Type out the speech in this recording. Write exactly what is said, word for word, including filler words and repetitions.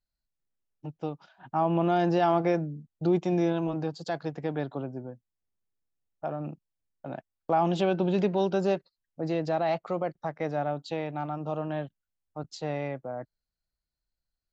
তো আমার মনে হয় যে আমাকে দুই তিন দিনের মধ্যে হচ্ছে চাকরি থেকে বের করে দিবে। কারণ মানে ক্লাউন হিসেবে তুমি যদি বলতে যে ওই যে যারা অ্যাক্রোব্যাট থাকে, যারা হচ্ছে নানান ধরনের হচ্ছে